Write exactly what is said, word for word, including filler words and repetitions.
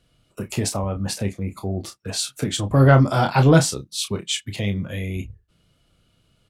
that Keir Starmer mistakenly called this fictional program uh, Adolescence, which became a